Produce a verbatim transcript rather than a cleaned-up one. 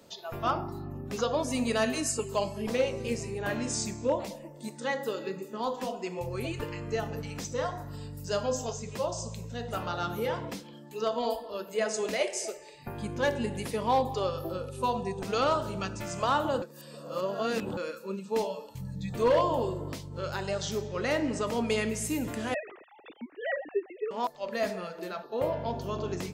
chez la femme. Nous avons Zinguinalis comprimé et Zinguinalis suppo qui traitent les différentes formes d'hémorroïdes internes et externes. Nous avons Sensifos qui traite la malaria. Nous avons euh, Diazolex qui traite les différentes euh, formes de douleurs rhumatismales euh, euh, au niveau du dos, euh, allergie au pollen. Nous avons Méamycine, crème, problèmes de la peau, entre autres les